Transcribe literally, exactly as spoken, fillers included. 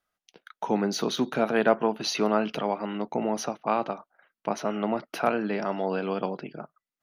Comenzó su carrera profesional trabajando como azafata, pasando más tarde a modelo erótica.